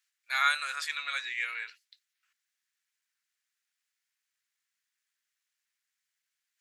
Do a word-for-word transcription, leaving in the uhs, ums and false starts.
Ah, no, esa sí no me la llegué a ver.